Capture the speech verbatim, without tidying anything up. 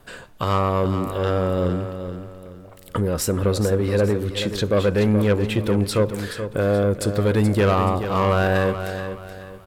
A uh, měl jsem hrozné výhrady vůči třeba vedení a vůči tomu, co, uh, co to vedení dělá, ale